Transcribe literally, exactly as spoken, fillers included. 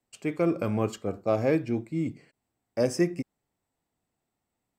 obstacle emerge करता है जो कि ऐसे